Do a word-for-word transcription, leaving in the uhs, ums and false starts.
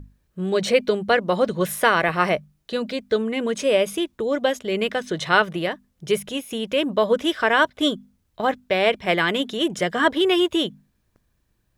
मुझे तुम पर बहुत गुस्सा आ रहा है क्योंकि तुमने मुझे ऐसी टूर बस लेने का सुझाव दिया जिसकी सीटें बहुत ही खराब थीं और पैर फैलाने की जगह भी नहीं थी।